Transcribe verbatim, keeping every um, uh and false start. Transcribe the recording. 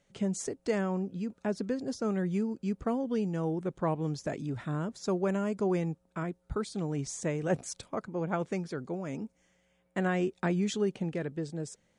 can sit down. You, as a business owner, you you probably know the problems that you have. So when I go in, I personally say, let's talk about how things are going. And I, I usually can get a business